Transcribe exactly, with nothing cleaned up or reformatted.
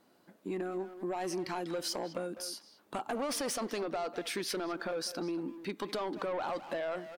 You know, rising tide lifts all boats. But I will say something about the true Sonoma Coast. I mean, people don't go out there